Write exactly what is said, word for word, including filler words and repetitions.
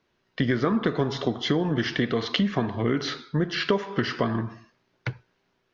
Die gesamte Konstruktion besteht aus Kiefernholz mit Stoffbespannung.